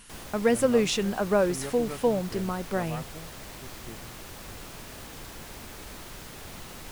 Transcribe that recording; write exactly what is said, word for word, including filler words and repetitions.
A resolution arose full-formed in my brain.